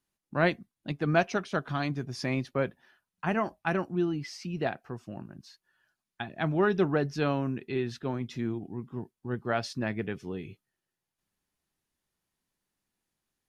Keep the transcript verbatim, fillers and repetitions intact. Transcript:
right? Like the metrics are kind to the Saints, but I don't, I don't really see that performance. I, I'm worried the red zone is going to reg- regress negatively.